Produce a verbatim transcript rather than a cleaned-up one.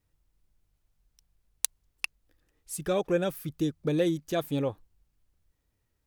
Sika o kpɛlɛ na fite kpɛlɛ i tiafɛ lɔ